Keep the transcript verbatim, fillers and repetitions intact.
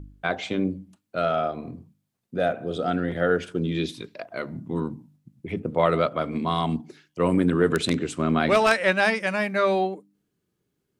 action um, that was unrehearsed when you just uh, were hit the bar about my mom throwing me in the river, sink or swim? I, well, I, and I and I know